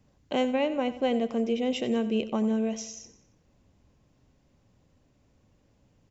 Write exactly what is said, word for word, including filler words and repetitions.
I am very mindful and the condition should not be onerous